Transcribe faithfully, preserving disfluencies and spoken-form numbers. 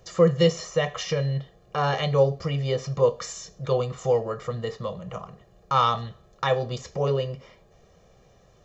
for this section uh, and all previous books going forward from this moment on. Um, I will be spoiling